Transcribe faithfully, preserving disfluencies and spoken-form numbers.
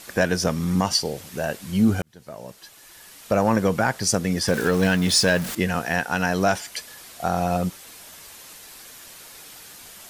that is a muscle that you have developed. But I want to go back to something you said early on. You said, you know, and, and I left, uh,